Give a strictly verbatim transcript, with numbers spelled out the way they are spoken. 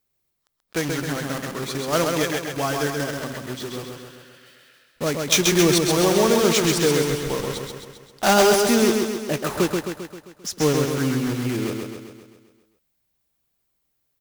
things are kind of controversial. I don't get why they're that controversial. Like, like, should we do a spoiler warning or should we stay away from spoilers? Uh, let's do a quick spoiler-free review.